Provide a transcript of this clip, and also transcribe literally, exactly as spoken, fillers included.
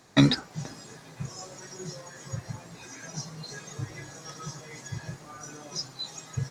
mind